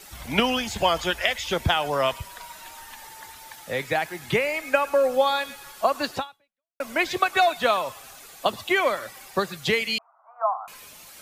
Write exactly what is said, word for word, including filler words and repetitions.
Newly sponsored Extra Power Up. Exactly. Game number one of this topic. Mishima Dojo. Obscure versus J D.